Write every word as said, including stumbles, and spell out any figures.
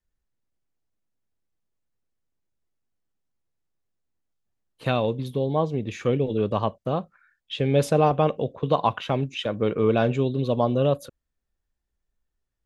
Ya o bizde olmaz mıydı? Şöyle oluyordu hatta. Şimdi mesela ben okulda akşam yani böyle öğlenci olduğum zamanları hatırlıyorum.